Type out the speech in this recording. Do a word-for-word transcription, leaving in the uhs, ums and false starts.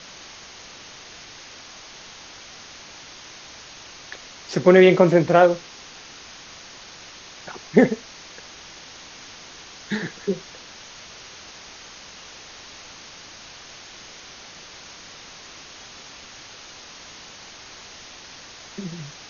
Se pone bien concentrado.